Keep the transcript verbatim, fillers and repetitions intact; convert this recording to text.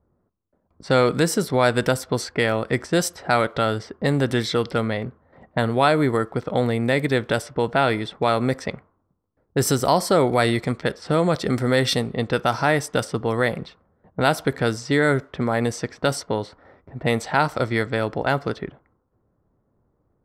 So this is why the decibel scale exists how it does in the digital domain, and why we work with only negative decibel values while mixing. This is also why you can fit so much information into the highest decibel range, and that's because zero to minus six decibels contains half of your available amplitude.